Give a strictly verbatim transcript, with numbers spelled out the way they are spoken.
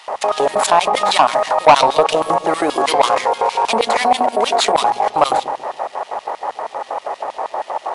Inside the jar while looking through the wire and determine which one most